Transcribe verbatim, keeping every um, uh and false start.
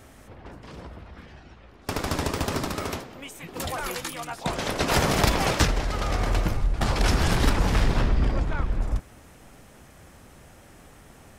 Missile de trois ennemis en approche.